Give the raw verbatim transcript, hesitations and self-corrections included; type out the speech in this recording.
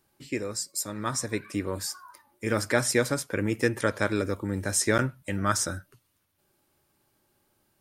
Los líquidos son más efectivos, y los gaseosos permiten tratar la documentación en masa.